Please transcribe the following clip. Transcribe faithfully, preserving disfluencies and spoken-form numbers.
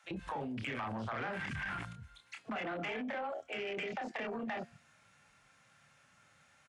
¿Con quién vamos a hablar? Bueno, dentro eh, de estas preguntas